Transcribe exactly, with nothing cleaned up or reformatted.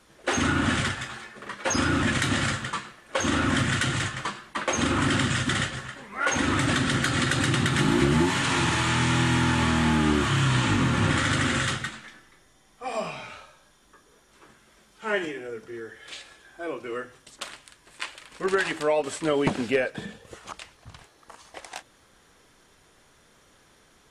I need another beer. That'll do her. We're ready for all the snow we can get.